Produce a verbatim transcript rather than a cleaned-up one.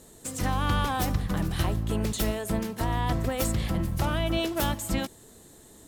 Time, I'm hiking trails and pathways and finding rocks to